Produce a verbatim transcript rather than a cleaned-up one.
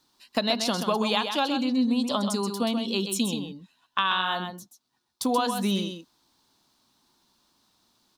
connections, but we actually didn't meet until twenty eighteen. And towards the